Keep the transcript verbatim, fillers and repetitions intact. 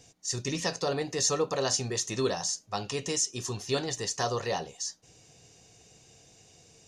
Se utiliza actualmente solo para las investiduras, banquetes y funciones de estado reales.